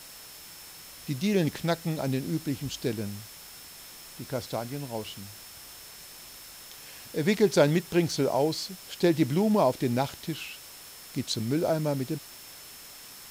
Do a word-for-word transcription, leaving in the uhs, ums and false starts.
Die Dielen knacken an den üblichen Stellen. Die Kastanien rauschen. Er wickelt sein Mitbringsel aus, stellt die Blume auf den Nachttisch, geht zum Mülleimer mit dem